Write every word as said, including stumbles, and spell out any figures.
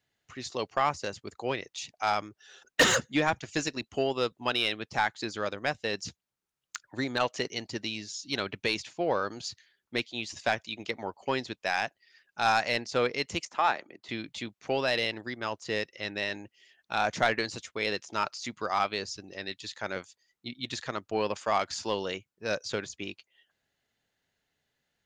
pretty slow process with coinage. Um, you have to physically pull the money in with taxes or other methods, remelt it into these, you know, debased forms, making use of the fact that you can get more coins with that. Uh, and so it takes time to to pull that in, remelt it, and then uh, try to do it in such a way that's not super obvious, and, and it just kind of, you, you just kind of boil the frog slowly, uh, so to speak.